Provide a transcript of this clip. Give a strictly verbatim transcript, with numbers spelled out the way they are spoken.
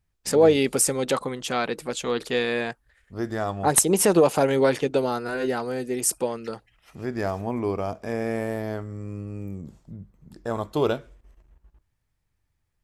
Se vuoi possiamo già cominciare, ti faccio qualche... Vediamo, Anzi, inizia tu a farmi qualche domanda, vediamo, io ti rispondo. vediamo. Allora, ehm, è un attore?